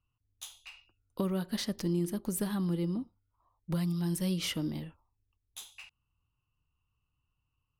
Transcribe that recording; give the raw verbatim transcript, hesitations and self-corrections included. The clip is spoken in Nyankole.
Orwakashatu ninza kuza aha murimo, bwanyima nze ah'ishomero.